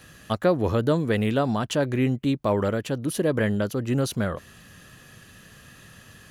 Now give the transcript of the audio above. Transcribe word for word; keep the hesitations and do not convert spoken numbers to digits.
म्हाका वहदम vanilla matcha green tea पावडराच्या दुसऱ्या ब्रँडाचो जिनस मेळ्ळो.